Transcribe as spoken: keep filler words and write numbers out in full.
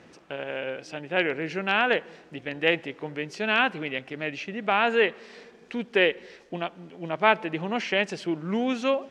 eh, sanitario regionale, dipendenti convenzionati, quindi anche medici di base, tutte una, una parte di conoscenze sull'uso